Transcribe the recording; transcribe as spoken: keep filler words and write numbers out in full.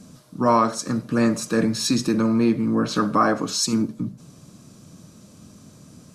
Rocks and plants that insisted on living where survival seemed impossible.